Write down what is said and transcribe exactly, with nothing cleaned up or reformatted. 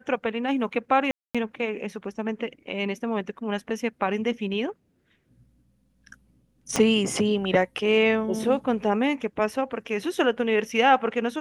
atropelle y nada, sino que paro y sino que eh, supuestamente en este momento es como una especie de paro indefinido. Sí, sí, mira que... mm, Eso, contame qué pasó, porque eso es solo tu universidad, porque no